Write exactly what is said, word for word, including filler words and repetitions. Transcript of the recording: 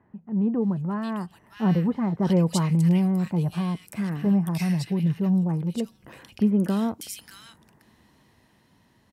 อันนี้ดูเหมือนว่าเอ่อเด็กผู้ชายอาจจะเร็วกว่าในแง่กายภาพค่ะใช่ไหมคะถ้าหมอพูดในช่วงวัยเล็กจริงๆก็